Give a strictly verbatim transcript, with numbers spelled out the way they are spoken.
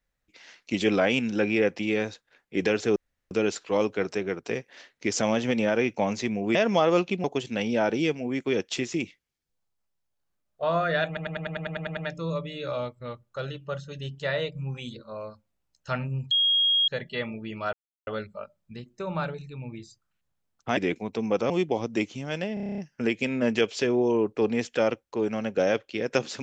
कि जो लाइन लगी रहती है इधर से उधर स्क्रॉल करते करते, कि समझ में नहीं आ रहा कि कौन सी मूवी यार, मार्वल की कुछ नहीं आ रही है मूवी कोई अच्छी सी। और यार मैं, मैं, मैं, मैं, मैं, मैं मैं तो अभी अ, क- कल ही परसों ही देख के आया एक मूवी, थंड करके मूवी मार्वल का। देखते हो मार्वल की मूवीज? हाँ देखूं, तुम बताओ, मूवी बहुत देखी है मैंने, लेकिन जब से वो टोनी स्टार्क को इन्होंने गायब किया तब से